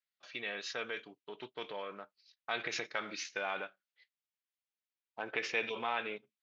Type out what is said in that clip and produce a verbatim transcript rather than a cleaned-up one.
fine serve tutto, tutto torna, anche se cambi strada, anche se domani